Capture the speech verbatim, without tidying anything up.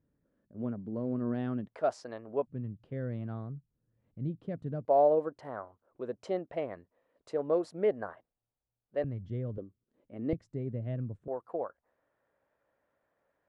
and went a-blowing around and cussing and whooping and carrying on, and he kept it up all over town with a tin pan till most midnight. Then they jailed him, and next day they had him before court.